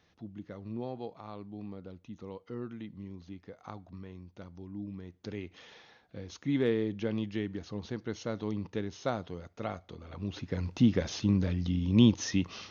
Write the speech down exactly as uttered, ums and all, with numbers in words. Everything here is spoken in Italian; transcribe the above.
pubblica un nuovo album dal titolo Early Music Augmenta volume tre. Eh, scrive Gianni Gebbia: sono sempre stato interessato e attratto dalla musica antica sin dagli inizi